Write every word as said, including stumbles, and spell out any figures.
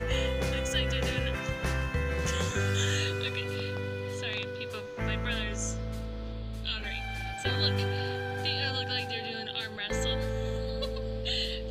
I'm excited to do it. Okay, sorry people, my brother's honoring. So look, they look like they're doing arm wrestle.